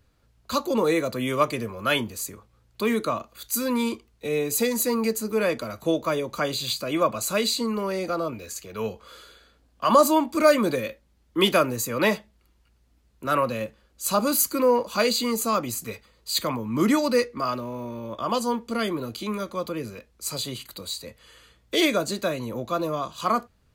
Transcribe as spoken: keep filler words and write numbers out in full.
過去の映画というわけでもないんですよ。というか、普通に、えー、先々月ぐらいから公開を開始したいわば最新の映画なんですけど、Amazon プライムで見たんですよね。なので、サブスクの配信サービスで、しかも無料で、まあ、あのー、Amazon プライムの金額はとりあえず差し引くとして、映画自体にお金は払っ